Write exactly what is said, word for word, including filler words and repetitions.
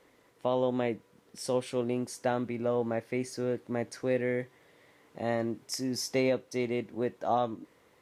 Follow my social links down below, my Facebook, my Twitter, and to stay updated with um